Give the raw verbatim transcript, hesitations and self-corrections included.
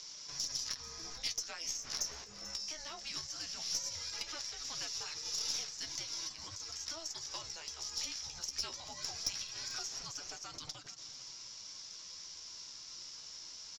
Mitreißend. Genau wie unsere Looks. Über fünfhundert Marken. Jetzt entdecken Sie unsere Stores und online auf petro Bindestrich clothero Punkt de. Kostenloser Versand und Rückgabe.